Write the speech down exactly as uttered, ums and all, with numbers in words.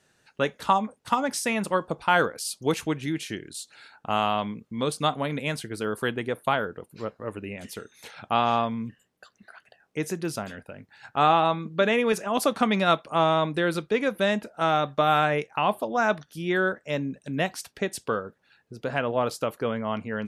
Like com Comic Sans or Papyrus, which would you choose? Um, most not wanting to answer because they're afraid they get fired over, over the answer. Um, it's a designer thing. Um, but anyways, also coming up, um, there's a big event uh, by Alpha Lab Gear and Next Pittsburgh. Has had a lot of stuff going on here in,